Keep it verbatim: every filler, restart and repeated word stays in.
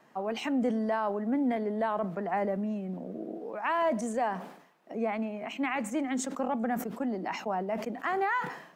والحمد لله والمنة لله رب العالمين. وعاجزة، يعني إحنا عاجزين عن شكر ربنا في كل الأحوال، لكن أنا